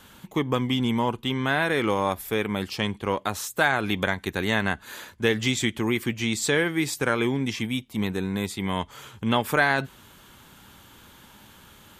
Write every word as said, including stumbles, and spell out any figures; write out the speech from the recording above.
Cinque bambini morti in mare, lo afferma il centro Astalli, branca italiana del Jesuit Refugee Service, tra le undici vittime dell'ennesimo naufragio.